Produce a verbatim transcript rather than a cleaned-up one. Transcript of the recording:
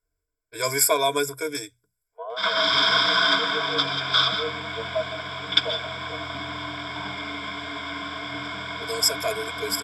Eu já ouvi falar, mas nunca vi. Mano, vou dar uma sacada depois.